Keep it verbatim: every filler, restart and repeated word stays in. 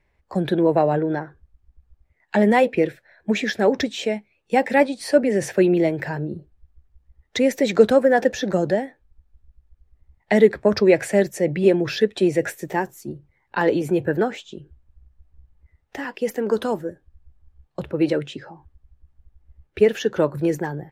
kontynuowała Luna. Ale najpierw musisz nauczyć się, jak radzić sobie ze swoimi lękami. Czy jesteś gotowy na tę przygodę? Eryk poczuł, jak serce bije mu szybciej z ekscytacji, ale i z niepewności. Tak, jestem gotowy, odpowiedział cicho. Pierwszy krok w nieznane.